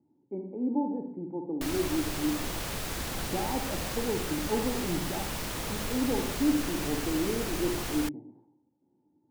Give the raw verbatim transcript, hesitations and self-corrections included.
enables his people to live with freedom. God's authority over injustice enables his people to live with freedom.